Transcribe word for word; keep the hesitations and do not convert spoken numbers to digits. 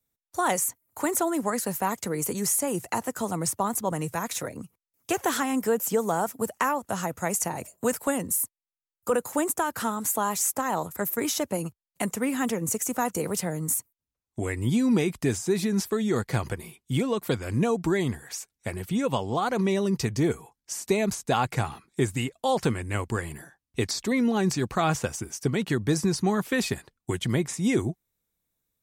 Plus, Quince only works with factories that use safe, ethical, and responsible manufacturing. Get the high-end goods you'll love without the high price tag with Quince. Go to quince.com slash style for free shipping and three sixty-five day returns. When you make decisions for your company, you look for the no-brainers. And if you have a lot of mailing to do, Stamps dot com is the ultimate no-brainer. It streamlines your processes to make your business more efficient, which makes you